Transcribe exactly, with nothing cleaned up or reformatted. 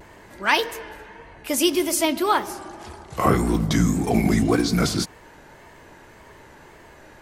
Right? Because he'd do the same to us. I will do only what is necessary.